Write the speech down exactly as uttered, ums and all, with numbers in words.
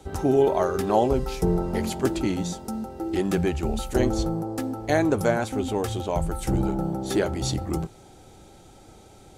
pool our knowledge, expertise, individual strengths, and the vast resources offered through the C I B C Group.